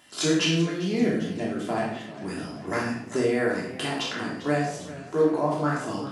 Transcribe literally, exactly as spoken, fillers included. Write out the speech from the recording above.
Searching for years and never find. Well, right there I catched my breath and broke off my phone.